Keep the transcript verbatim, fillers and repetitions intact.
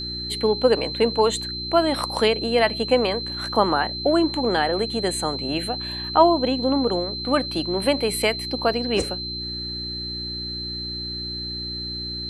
pelo pagamento do imposto podem recorrer e hierarquicamente reclamar ou impugnar a liquidação de I V A ao abrigo do número um do artigo noventa e sete do Código do I V A.